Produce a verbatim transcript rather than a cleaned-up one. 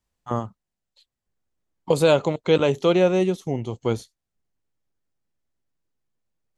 Ah, o sea, como que la historia de ellos juntos, pues.